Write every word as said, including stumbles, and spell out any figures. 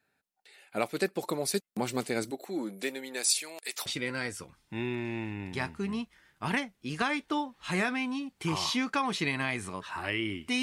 Alors peut-être pour commencer, moi je m'intéresse beaucoup aux dénominations étrangères. 知れないぞ。うーん。逆に、あれ意外と早めに撤収かもしれないぞ。はい。